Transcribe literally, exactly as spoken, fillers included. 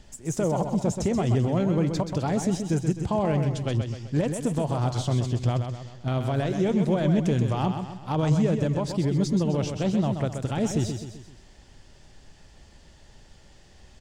Ist da überhaupt nicht das Thema hier. Wir wollen über die Top dreißig des D I T-Power-Rankings sprechen. Letzte Woche hat es schon nicht geklappt, äh, weil er irgendwo ermitteln war. Aber hier, Dembowski, wir müssen darüber sprechen, auf Platz dreißig.